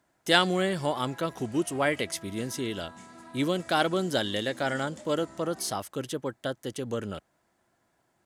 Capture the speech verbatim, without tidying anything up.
त्यामुळे हो आमकां खुबूच वायट एक्सपिरियन्स येयला, इवन कार्बन जाल्लेल्या कारणान परत परत साफ करचे पडटात तेचे बर्नर.